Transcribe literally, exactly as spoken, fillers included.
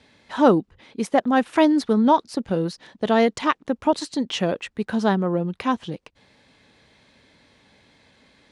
hope is that my friends will not suppose that I attack the Protestant Church because I am a Roman Catholic.